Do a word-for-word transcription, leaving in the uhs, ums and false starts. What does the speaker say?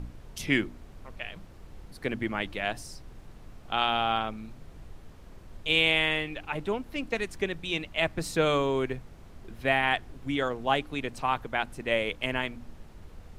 two. Okay. It's going to be my guess. Um, and I don't think that it's going to be an episode that we are likely to talk about today. And I'm